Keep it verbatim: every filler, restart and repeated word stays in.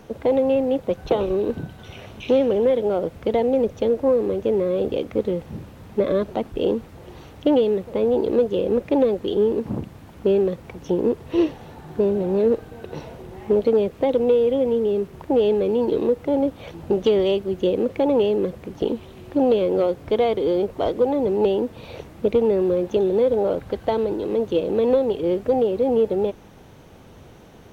cái nó nghe mi phải chọn nghe mà nó ngồi cứ đâm như chân của mà cái này vậy cứ được nã bắt tiền cái nghe mà ta như những mà dễ mà cái nàng bị nghe mà cái chuyện nghe mà nhá mình nghe ta mê rồi ni nghe nghe mà ni những mà cái nó giờ ai cũng dễ mà cái nó nghe mà cái chuyện cứ mẹ ngồi cứ ra được bà của nó nằm mẹ cái đứa nào mà chỉ mà nó ngồi cái ta mà những mà dễ mà nó mẹ cứ nghe rồi ni rồi mẹ